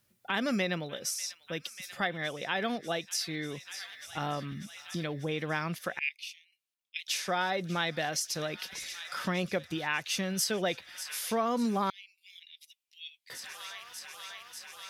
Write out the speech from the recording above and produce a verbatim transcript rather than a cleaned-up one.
I'm a minimalist, like primarily. I don't like to, um, you know, wait around for action. I tried my best to like crank up the action. So like from line one of the book,